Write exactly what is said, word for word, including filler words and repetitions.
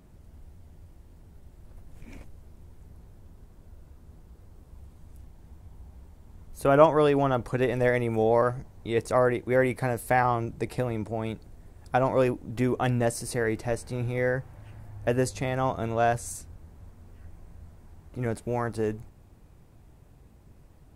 So I don't really want to put it in there anymore. It's already we already kind of found the killing point. I don't really do unnecessary testing here at this channel unless, you know, it's warranted.